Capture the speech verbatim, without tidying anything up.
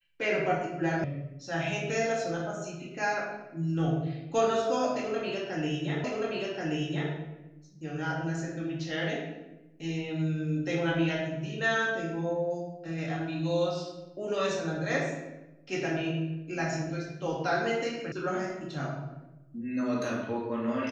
pero particularmente, o sea, gente de la zona pacífica, no. Conozco, tengo una amiga caleña, tengo una amiga caleña, tiene una- un acento muy chévere. Em, tengo una amiga argentina, tengo eh, amigos, uno de San Andrés, que también el acento es totalmente diferente. ¿Tú lo has escuchado? No, tampoco, no.